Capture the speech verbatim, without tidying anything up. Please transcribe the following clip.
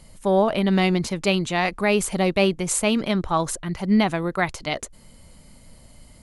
For, in a moment of danger, Grace had obeyed this same impulse and had never regretted it.